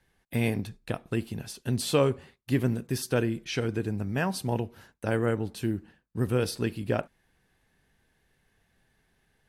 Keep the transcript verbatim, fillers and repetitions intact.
and gut leakiness. And so, given that this study showed that in the mouse model, they were able to reverse leaky gut